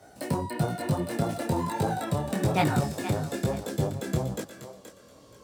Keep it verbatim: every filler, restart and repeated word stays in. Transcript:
Demo.